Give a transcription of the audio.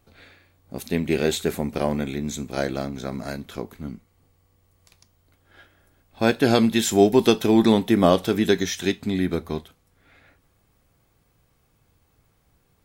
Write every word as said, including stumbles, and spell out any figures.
auf dem die Reste vom braunen Linsenbrei langsam eintrocknen. Heute haben die Swoboda Trudel und die Martha wieder gestritten, lieber Gott.